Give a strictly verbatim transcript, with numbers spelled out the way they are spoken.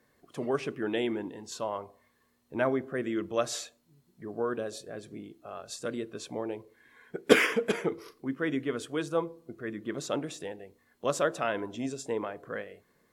to worship your name in, in song. And now we pray that you would bless your word as, as we uh, study it this morning. We pray that you give us wisdom. We pray that you give us understanding. Bless our time. In Jesus' name I pray.